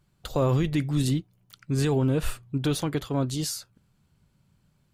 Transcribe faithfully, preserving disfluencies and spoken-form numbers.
trois rue des Gouzis, zéro neuf, deux cent quatre-vingt-dix